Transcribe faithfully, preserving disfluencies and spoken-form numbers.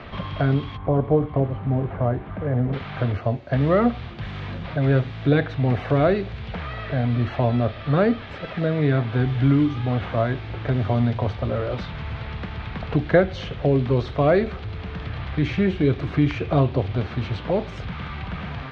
and purple top small fry anywhere, can be found anywhere. And we have black small fry, can be found at night. And then we have the blue small fry, can be found in the coastal areas. To catch all those five fishes, we have to fish out of the fish spots.